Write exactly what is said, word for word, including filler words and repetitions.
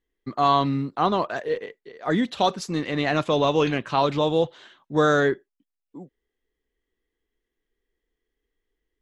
Um, I don't know. Are you taught this in, in the N F L level, even at college level, where